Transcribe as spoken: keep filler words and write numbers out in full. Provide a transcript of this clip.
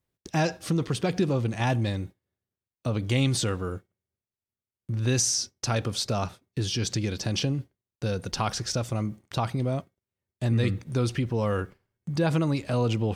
at, from the perspective of an admin of a game server, this type of stuff is just to get attention. The the toxic stuff that I'm talking about, and they mm-hmm. those people are definitely eligible